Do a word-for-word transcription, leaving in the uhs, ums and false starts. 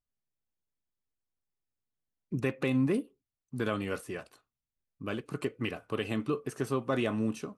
Depende de la universidad, ¿vale? Porque, mira, por ejemplo, es que eso varía mucho